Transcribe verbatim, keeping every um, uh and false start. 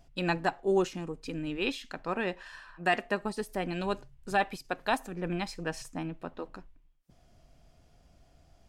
иногда очень рутинные вещи, которые дарят такое состояние. Ну вот запись подкастов для меня всегда состояние потока.